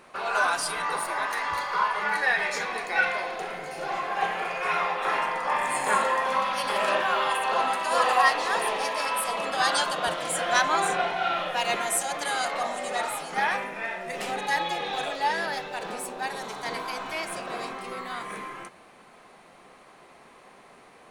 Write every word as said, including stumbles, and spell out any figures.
Todos los asientos, fíjate. Una elección de cartón. Como todos los años, este es el segundo año que participamos. Para nosotros como universidad, lo importante por un lado es participar donde está la gente, siglo veintiuno